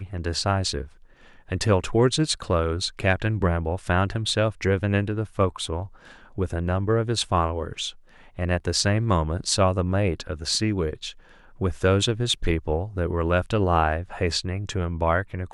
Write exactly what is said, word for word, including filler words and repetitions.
and decisive, until towards its close Captain Bramble found himself driven into the forecastle with a number of his followers, and at the same moment saw the mate of the Sea Witch, with those of his people that were left alive, hastening to embark in a